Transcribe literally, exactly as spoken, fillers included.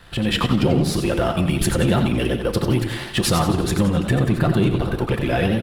של שקוטני ג'ונס, רביעתה אינדי פסיכדליה ממרילנד בארצות הברית, שעושה מוזיקה בסגנון אלטרנטיב קאנטרי, פותחת את אוקלקטי לערב.